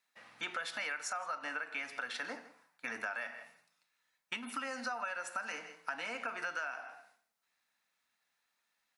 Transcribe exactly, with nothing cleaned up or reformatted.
ಈ ಪ್ರಶ್ನೆ ಎರಡ್ ಸಾವಿರದ ಹದಿನೈದರ ಕೆ ಎಸ್ ಪರೀಕ್ಷೆಯಲ್ಲಿ ಕೇಳಿದ್ದಾರೆ. ಇನ್ಫ್ಲೂಯೆನ್ಸಾ ವೈರಸ್ನಲ್ಲಿ ಅನೇಕ ವಿಧದ